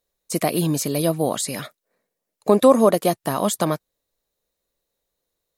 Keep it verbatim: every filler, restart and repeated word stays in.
sitä ihmisille jo vuosia. Kun turhuudet jättää ostamatta,